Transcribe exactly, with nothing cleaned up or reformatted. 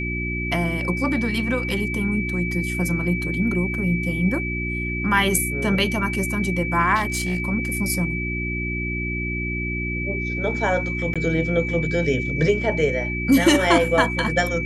É, o Clube do Livro, ele tem o intuito de fazer uma leitura em grupo, eu entendo, mas também Uhum. tem uma questão de debate. Como que funciona? Não fala do Clube do Livro no Clube do Livro. Brincadeira. Não é igual ao Clube da Luta.